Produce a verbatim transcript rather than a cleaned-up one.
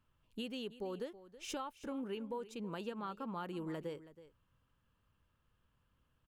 இது இப்போது ஷாப்ட்ருங் ரிம்போச்சின் மையமாக மாறியுள்ளது.